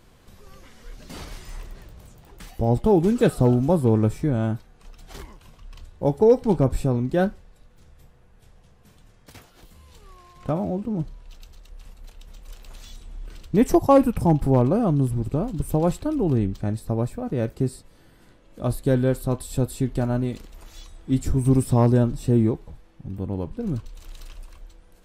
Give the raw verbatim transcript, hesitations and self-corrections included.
Balta olunca savunma zorlaşıyor ha. Ok ok mu kapışalım, gel. Tamam, oldu mu? Ne çok haydut kampı var la yalnız burada. Bu savaştan dolayı, yani savaş var ya, herkes askerler satış çatışırken hani iç huzuru sağlayan şey yok. Ondan olabilir mi?